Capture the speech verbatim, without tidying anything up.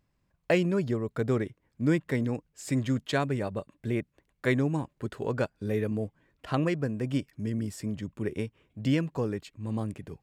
ꯑꯩ ꯅꯣꯏ ꯌꯧꯔꯛꯀꯗꯣꯔꯦ ꯅꯣꯏ ꯀꯩꯅꯣ ꯁꯤꯡꯖꯨ ꯆꯥꯕ ꯌꯥꯕ ꯄ꯭ꯂꯦꯠ ꯀꯩꯅꯣꯃ ꯄꯨꯊꯣꯛꯑꯒ ꯂꯩꯔꯝꯃꯣ ꯊꯥꯡꯃꯩꯕꯟꯗꯒꯤ ꯃꯤꯃꯤ ꯁꯤꯡꯖꯨ ꯄꯨꯔꯛꯑꯦ ꯗꯤ ꯑꯦꯝ ꯀꯣꯂꯦꯖ ꯃꯃꯥꯡꯒꯤꯗꯣ꯫